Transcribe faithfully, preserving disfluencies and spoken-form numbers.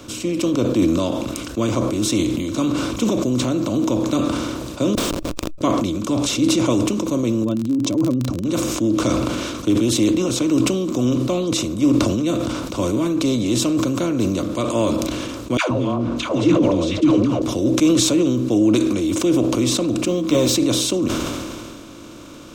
書中嘅段落，為何表示如今中國共產黨覺得響百年國恥之後，中國嘅命運要走向統一富強。佢表示呢個使到中共當前要統一台灣嘅野心更加令人不安。為何就以俄羅斯總統普京使用暴力嚟恢復佢心目中嘅昔日蘇聯？